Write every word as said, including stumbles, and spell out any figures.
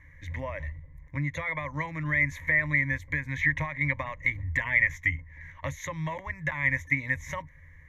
His blood. When you talk about Roman Reigns' family in this business, you're talking about a dynasty. A Samoan dynasty, and it's something